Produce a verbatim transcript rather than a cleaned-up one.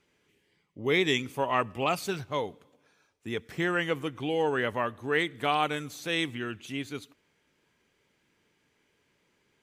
waiting for our blessed hope, the appearing of the glory of our great God and Savior, Jesus Christ.